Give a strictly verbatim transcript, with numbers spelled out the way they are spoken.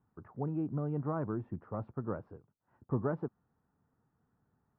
for twenty-eight million drivers who trust Progressive. Progressive